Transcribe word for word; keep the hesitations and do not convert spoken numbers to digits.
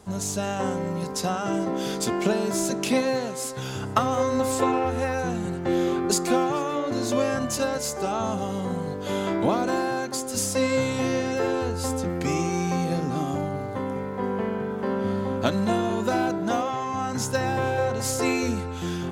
And your time to place a kiss on the forehead as cold as winter stone. What ecstasy it is to be alone. I know that no one's there to see